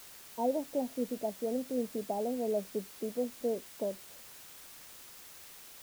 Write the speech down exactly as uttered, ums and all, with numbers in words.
Hay dos clasificaciones principales de los subtipos de corcho.